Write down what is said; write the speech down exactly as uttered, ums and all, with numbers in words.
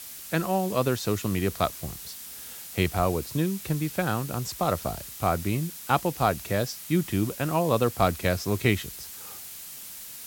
and all other social media platforms. Hey Pal, What's New can be found on Spotify, Podbean, Apple Podcasts, YouTube, and all other podcast locations.